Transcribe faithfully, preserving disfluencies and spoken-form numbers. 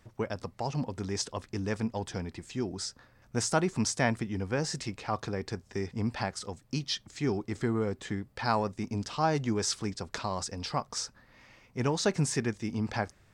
were at the bottom of the list of eleven alternative fuels. The study from Stanford University calculated the impacts of each fuel if it were to power the entire U S fleet of cars and trucks. It also considered the impact